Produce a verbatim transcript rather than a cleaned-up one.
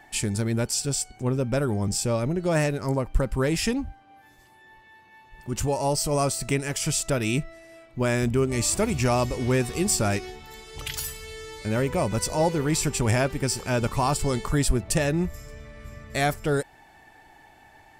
I mean, that's just one of the better ones. So I'm going to go ahead and unlock Preparation, which will also allow us to gain extra study when doing a study job with Insight. And there you go. That's all the research that we have, because uh, the cost will increase with ten after